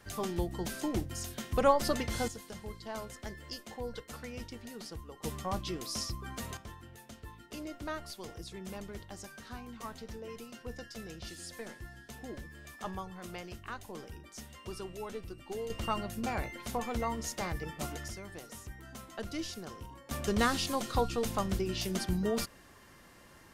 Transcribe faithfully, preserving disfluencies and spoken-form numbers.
for local foods, but also because of the hotel's unequaled creative use of local produce. Enid Maxwell is remembered as a kind-hearted lady with a tenacious spirit, who, among her many accolades, was awarded the Gold Crown of Merit for her long-standing public service. Additionally, the National Cultural Foundation's most